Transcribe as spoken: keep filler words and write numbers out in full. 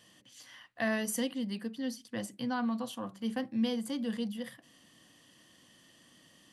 Heu, c'est vrai que j'ai des copines aussi qui passent énormément de temps sur leur téléphone, mais elles essayent de réduire.